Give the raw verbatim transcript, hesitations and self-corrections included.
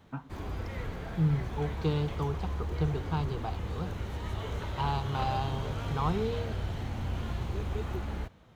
Ừm, ok, tôi chắc rủ thêm được hai người bạn nữa. À mà nói